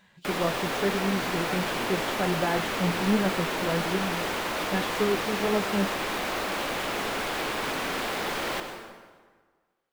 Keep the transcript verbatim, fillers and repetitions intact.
Chegou a ser serviço, de repente teve de qualidade concluindo essas suas linhas. Acho que foi foi relações